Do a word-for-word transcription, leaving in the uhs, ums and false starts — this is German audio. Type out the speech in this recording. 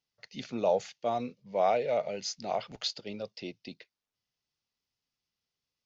aktiven Laufbahn war er als Nachwuchstrainer tätig.